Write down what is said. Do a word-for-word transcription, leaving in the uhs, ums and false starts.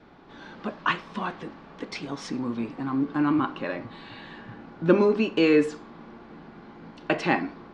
But I thought that the T L C movie, and I'm, and I'm not kidding, the movie is a ten.